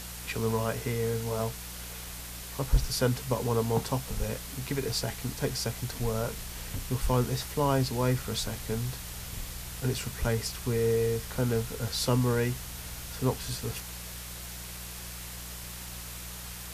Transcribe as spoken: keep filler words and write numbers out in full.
which on the right here as well. If I press the centre button when I'm on top of it, and give it a second, it takes a second to work, you'll find this flies away for a second, and it's replaced with kind of a summary synopsis of the